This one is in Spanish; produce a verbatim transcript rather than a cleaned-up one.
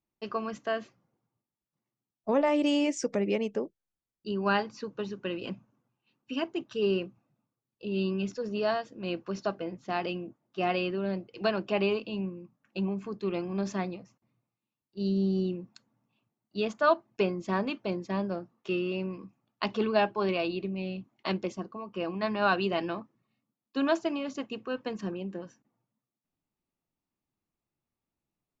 Eh, ¿Cómo estás? Hola Iris, súper bien, ¿y tú? Igual, súper, súper bien. Fíjate que en estos días me he puesto a pensar en qué haré durante, bueno, qué haré en, en un futuro, en unos años. Y, y he estado pensando y pensando que a qué lugar podría irme a empezar como que una nueva vida, ¿no? ¿Tú no has tenido este tipo de pensamientos?